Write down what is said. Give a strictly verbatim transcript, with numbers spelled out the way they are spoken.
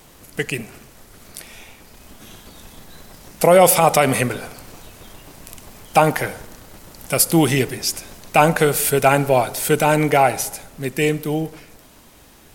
beginnen. Treuer Vater im Himmel, danke, dass du hier bist. Danke für dein Wort, für deinen Geist, mit dem du